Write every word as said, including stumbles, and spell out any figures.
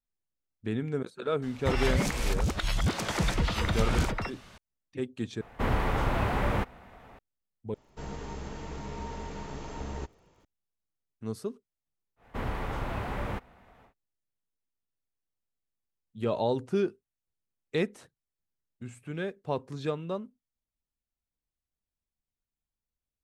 Benim de mesela Hünkar beğenmiştir ya. Hünkar Bey tek geçer. Bak- Nasıl? Ya altı et, üstüne patlıcandan